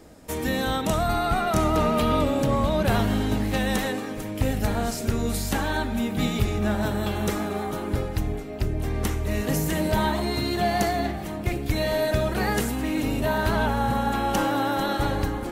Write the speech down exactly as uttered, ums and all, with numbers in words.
Te amo, ángel, que das luz a mi vida. Eres el aire que quiero respirar.